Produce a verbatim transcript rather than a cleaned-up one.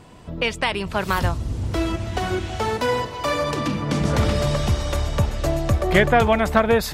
Estar informado. ¿Qué tal? Buenas tardes.